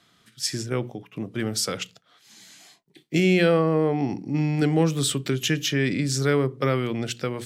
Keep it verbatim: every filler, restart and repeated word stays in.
с Израел, колкото, например, САЩ. И а, не може да се отрече, че Израел е правил неща в